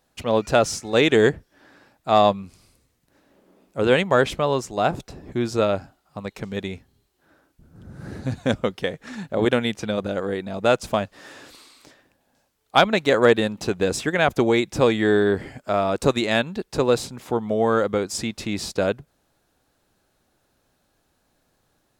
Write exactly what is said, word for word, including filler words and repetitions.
marshmallow tests later. Um, are there any marshmallows left? Who's uh, on the committee? Okay, uh, we don't need to know that right now. That's fine. I'm going to get right into this. You're going to have to wait till you're uh, till the end to listen for more about C T Stud.